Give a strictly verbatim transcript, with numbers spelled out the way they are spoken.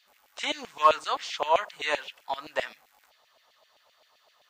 thick balls of short hair on them.